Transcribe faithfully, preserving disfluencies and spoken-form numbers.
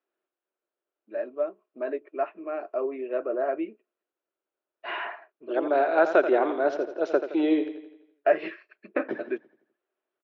العلبة ملك لحمة أوي غابة ذهبي. يا عم أسد، يا عم أسد، أسد في إيه؟ أيوه